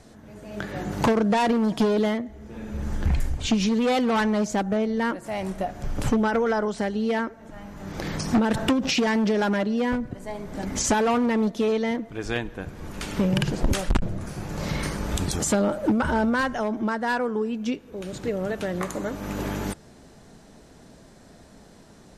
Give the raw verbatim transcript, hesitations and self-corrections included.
Cordari Michele. Ciciriello Anna Isabella. Presente. Fumarola Rosalia. Presente. Martucci Angela Maria. Presente. Salonna Michele. Presente. Sal- Ma- Mad- Madaro Luigi. Oh, lo scrivono le penne com'è?